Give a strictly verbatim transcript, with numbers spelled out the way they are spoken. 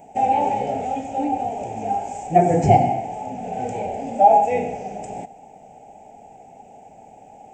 Number ten.